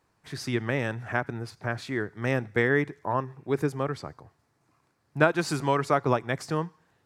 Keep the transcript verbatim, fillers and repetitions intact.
to see a man, happened this past year, man buried on with his motorcycle. Not just his motorcycle like next to him,